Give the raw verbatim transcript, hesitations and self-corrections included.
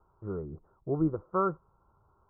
will be the first